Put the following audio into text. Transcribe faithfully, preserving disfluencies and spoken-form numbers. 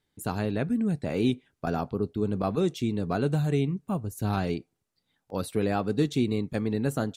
සහාය ලැබෙනු ඇතැයි බලාපොරොත්තු වන බව චීන බලධාරීන් පවසයි. ඕස්ට්‍රේලියාවද චීනයෙන් පැමිණෙන සංචාරක